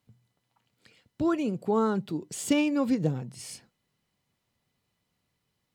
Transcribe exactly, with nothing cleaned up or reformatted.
Por enquanto, sem novidades.